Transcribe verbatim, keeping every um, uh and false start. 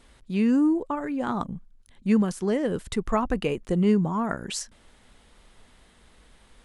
You are young. You must live to propagate the new Mars.